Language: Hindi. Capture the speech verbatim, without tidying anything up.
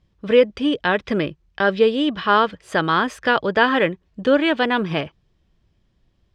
वृद्धि अर्थ में अव्ययीभाव समास का उदाहरण दुर्यवनम् है।